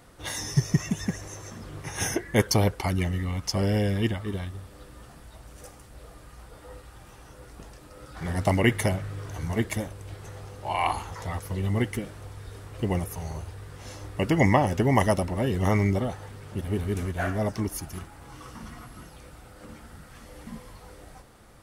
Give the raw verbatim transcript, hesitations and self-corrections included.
Esto es España, amigo. Esto es... Mira, mira, mira. Mira que está morisca. Las moriscas. ¡Wow! Está la familia morisca. Qué buenas son. Pues tengo más, tengo más gatas por ahí. No sé dónde andará. Mira, mira, mira, mira. Ahí va la pelucita, tío.